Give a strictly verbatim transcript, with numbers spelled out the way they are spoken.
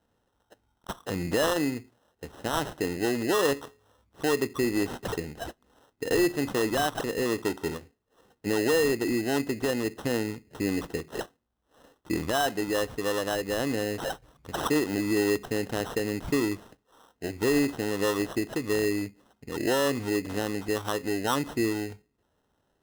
and then the faster will work for the previous settings. The agent will lock the irritator in a way that you won't again return to your mistakes. You got the guys to let out damage, but certainly you'll return past seven two. The version of every today, the one who examines your heart will want you.